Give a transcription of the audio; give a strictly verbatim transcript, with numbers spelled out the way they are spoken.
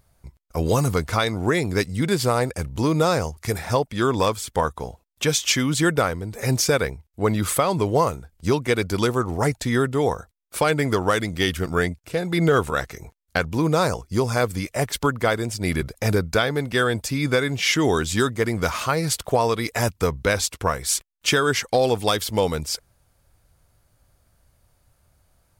A one-of-a-kind ring that you design at Blue Nile can help your love sparkle. Just choose your diamond and setting. When you've found the one, you'll get it delivered right to your door. Finding the right engagement ring can be nerve-wracking. At Blue Nile, you'll have the expert guidance needed and a diamond guarantee that ensures you're getting the highest quality at the best price. Cherish all of life's moments